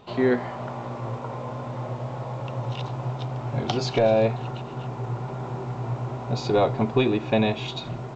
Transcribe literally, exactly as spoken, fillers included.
here. There's this guy. Just about completely finished.